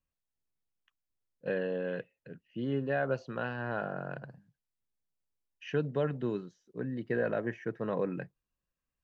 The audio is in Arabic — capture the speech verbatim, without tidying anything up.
آه في لعبة اسمها شوت برضو. قول لي كده ألعاب الشوت وأنا أقول لك.